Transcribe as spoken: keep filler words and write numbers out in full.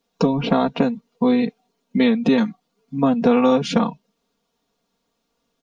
东沙镇为缅甸曼德勒省